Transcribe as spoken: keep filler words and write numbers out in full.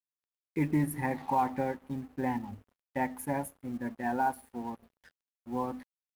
It is headquartered in Plano, Texas in the Dallas-Fort Worth